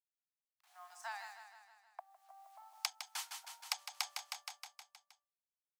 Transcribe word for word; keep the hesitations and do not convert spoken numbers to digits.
Non lo sai.